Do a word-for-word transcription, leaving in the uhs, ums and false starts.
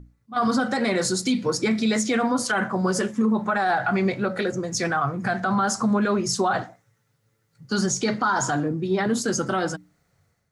vamos a tener esos tipos. Y aquí les quiero mostrar cómo es el flujo para, a mí me, lo que les mencionaba, me encanta más como lo visual. Entonces, ¿qué pasa? Lo envían ustedes a través de